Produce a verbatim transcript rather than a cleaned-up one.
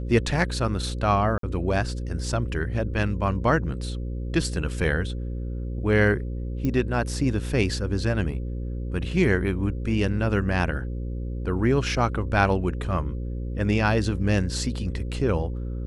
The attacks on the Star of the West and Sumter had been bombardments, distant affairs, where he did not see the face of his enemy. But here it would be another matter. The real shock of battle would come, and the eyes of men seeking to kill